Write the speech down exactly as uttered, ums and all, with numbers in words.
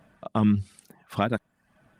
Am Freitag